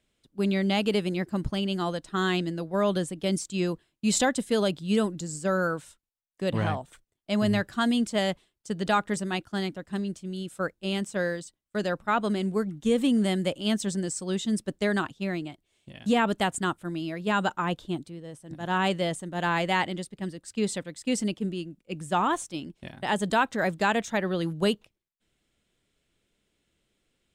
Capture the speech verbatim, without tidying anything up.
when you're negative and you're complaining all the time and the world is against you, you start to feel like you don't deserve good right. health. And when mm-hmm. they're coming to, to the doctors in my clinic, they're coming to me for answers for their problem, and we're giving them the answers and the solutions, but they're not hearing it. Yeah. yeah, but that's not for me, or yeah, but I can't do this, and but I this, and but I that, and it just becomes excuse after excuse, and it can be exhausting. Yeah. But as a doctor, I've got to try to really wake